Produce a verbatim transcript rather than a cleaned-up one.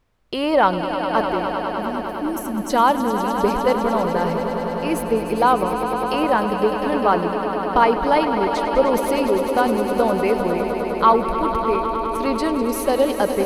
ਇਹ ਰੰਗ ਅਤੇ ਸੰਚਾਰ ਨੂੰ ਵੀ ਬਿਹਤਰ ਬਣਾਉਂਦਾ ਹੈ। ਇਸ ਦੇ ਇਲਾਵਾ ਇਹ ਰੰਗ ਦੇਖਣ ਵਾਲੀ ਪਾਈਪਲਾਈਨ ਵਿੱਚ ਭਰੋਸੇਯੋਗਤਾ ਨੂੰ ਵਧਾਉਂਦੇ ਹੋਏ ਆਉਟਪੁੱਟ ਦੇ ਸ੍ਰਿਜਣ ਨੂੰ ਸਰਲ ਅਤੇ